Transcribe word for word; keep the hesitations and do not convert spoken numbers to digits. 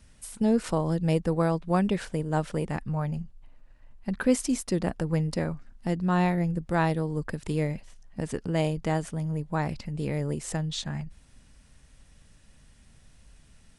Snowfall had made the world wonderfully lovely that morning, and Christie stood at the window, admiring the bridal look of the earth as it lay dazzlingly white in the early sunshine.